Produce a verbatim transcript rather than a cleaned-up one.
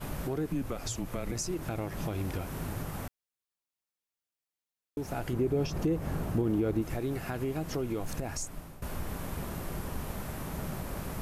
مورد بحث و بررسی قرار خواهیم داد. فیلسوف عقیده داشت که بنیادی ترین حقیقت را یافته است.